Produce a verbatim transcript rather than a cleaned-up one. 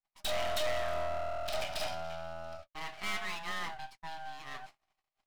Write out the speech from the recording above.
Now hammering on between the uh,